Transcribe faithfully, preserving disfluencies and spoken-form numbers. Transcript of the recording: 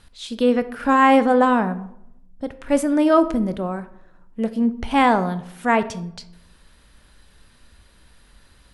She gave a cry of alarm, but presently opened the door, looking pale and frightened.